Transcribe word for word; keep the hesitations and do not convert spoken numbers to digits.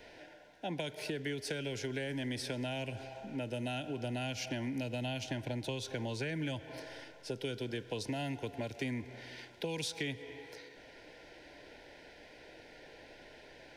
ampak je bil celo življenje misionar na, dana, v današnjem, na današnjem francoskem ozemlju, zato je tudi poznan kot Martin Torski.